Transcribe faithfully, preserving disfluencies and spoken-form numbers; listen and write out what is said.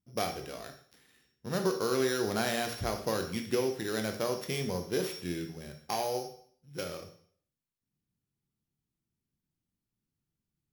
Babadar. Remember earlier when I asked how far you'd go for your N F L team? Well, this dude went all the